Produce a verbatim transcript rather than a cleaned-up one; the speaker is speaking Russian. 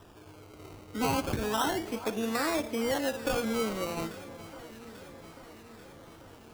Волк лает и поднимает ее настроение.